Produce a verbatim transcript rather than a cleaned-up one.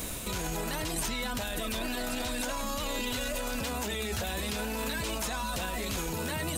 Nani